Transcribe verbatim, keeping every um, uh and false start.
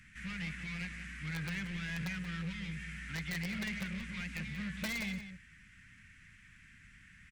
Funny, caught it when he was able to hammer it home. And again, he makes it look like it's routine.